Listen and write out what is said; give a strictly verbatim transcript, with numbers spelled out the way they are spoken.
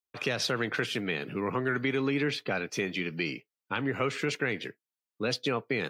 podcast serving Christian men who are hungry to be the leaders God intends you to be. I'm your host, Chris Granger. Let's jump in.